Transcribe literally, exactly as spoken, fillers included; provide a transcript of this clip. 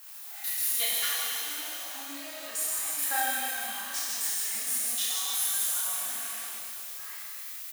Jetzt haben wir das eiförmige und das glänzende schwarze Samen.